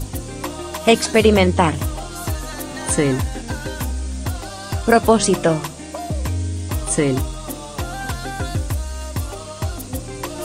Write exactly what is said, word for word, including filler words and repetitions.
Experimentar. Ziel. Propósito. Ziel.